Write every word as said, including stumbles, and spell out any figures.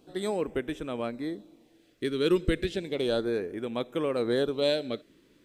ஒரு பெட்டிஷனை வாங்கி, இது வெறும் பெட்டிஷன் கிடையாது, இது மக்களோட வேர்வை, மக்